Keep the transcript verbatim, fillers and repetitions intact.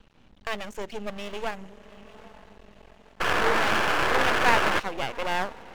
อ่านหนังสือพิมพ์วันนี้หรือยังรู้ไหมว่ามันกลายเป็นข่าวใหญ่ไปแล้ว